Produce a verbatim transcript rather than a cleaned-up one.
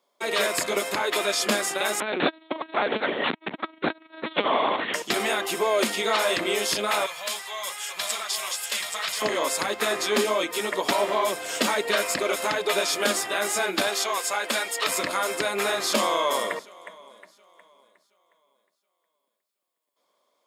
作る態度で示すね。夢や希望、生きがい、見失う方向、野ざらしのしつき不残重要、最低重要、生き抜く方法、背景作る態度で示す連戦連勝、採点尽くす完全燃焼。